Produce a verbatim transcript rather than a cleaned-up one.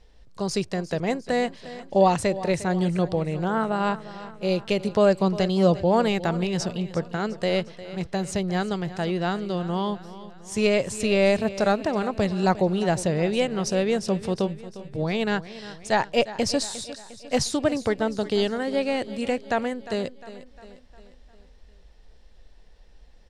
consistentemente o hace tres años no pone nada, eh, qué tipo de contenido pone, también eso es importante, me está enseñando, me está ayudando, ¿no? Si es, si es restaurante, bueno, pues la comida se ve bien, no se ve bien, son fotos buenas. O sea, eh, eso es es súper importante, aunque yo no le llegue directamente.